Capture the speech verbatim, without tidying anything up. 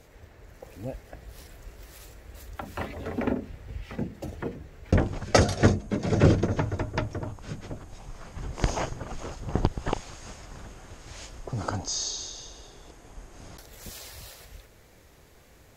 こんな感じ。